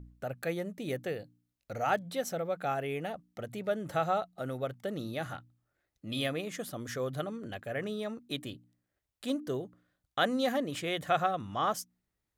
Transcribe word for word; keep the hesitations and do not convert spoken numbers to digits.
तर्कयन्ति यत् राज्यसर्वकारेण प्रतिबन्धः अनुवर्तनीयः, नियमेषु संशोधनं न करणीयम् इति, किन्तु अन्यः निषेधः मास्